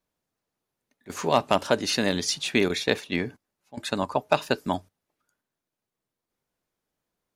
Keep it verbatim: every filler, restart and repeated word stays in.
Le four à pain traditionnel situé au chef-lieu fonctionne encore parfaitement.